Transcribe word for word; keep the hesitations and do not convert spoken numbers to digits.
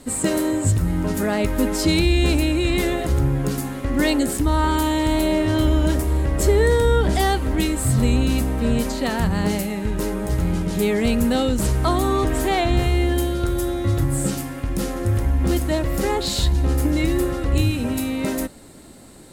This is bright with cheer. Bring a smile to every sleepy child, hearing those old tales with their fresh new ears.